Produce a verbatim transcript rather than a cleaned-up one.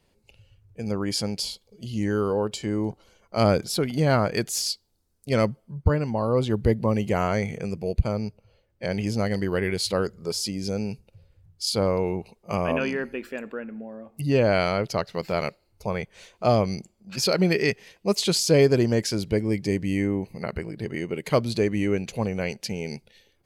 in the recent year or two. Uh, so yeah, it's, you know, Brandon Morrow's your big money guy in the bullpen, and he's not going to be ready to start the season. So um, I know you're a big fan of Brandon Morrow. Yeah, I've talked about that plenty. Um, so I mean, it, let's just say that he makes his big league debut, not big league debut, but a Cubs debut in twenty nineteen.